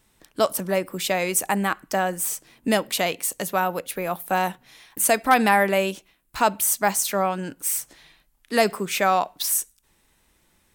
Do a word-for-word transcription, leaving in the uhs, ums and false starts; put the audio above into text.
lots of local shows, and that does milkshakes as well, which we offer. So primarily pubs, restaurants, local shops.